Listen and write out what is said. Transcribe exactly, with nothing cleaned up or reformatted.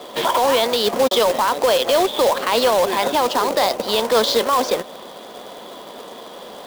公园里不只有滑轨、溜索，还有弹跳床等，体验各式冒险。